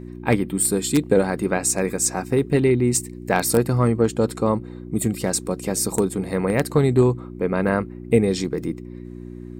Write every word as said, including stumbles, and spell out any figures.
اگه دوست داشتید به راحتی و از طریق صفحه پلیلیست در سایت هامیباش دات کام میتونید که از پادکست خودتون حمایت کنید و به منم انرژی بدید.